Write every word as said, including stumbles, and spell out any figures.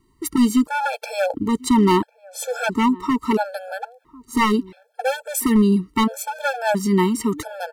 स्निजिगु मायथाइयाव बच्चनआ सुहागाव फाव खालामदोंमोन जाय बे बोसोरनि बांसिन रां आरजिनाय सावथुनमोन।